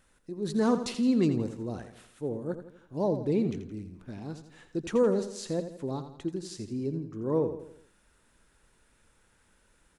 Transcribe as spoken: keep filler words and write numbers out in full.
It was now teeming with life, for, all danger being past, the tourists had flocked to the city in droves.